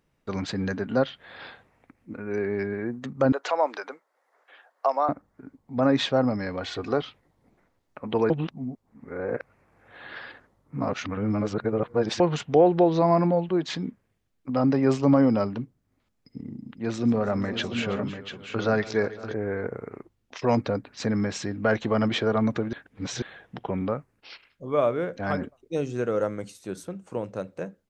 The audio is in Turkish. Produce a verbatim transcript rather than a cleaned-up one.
Bakalım seninle dediler. Eee, ben de tamam dedim. Ama bana iş vermemeye başladılar. Dolayısıyla e, maaşımı kadar bol bol zamanım olduğu için ben de yazılıma yöneldim. Yazılım öğrenmeye çalışıyorum. Özellikle e, frontend senin mesleğin. Belki bana bir şeyler anlatabilir misin bu konuda? Abi abi Yani hangi teknolojileri öğrenmek istiyorsun frontend'de?